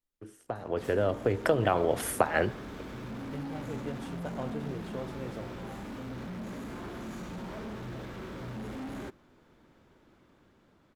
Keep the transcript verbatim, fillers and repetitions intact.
饭，我觉得会更让我烦。边开会边吃饭，哦，就是你说是那种，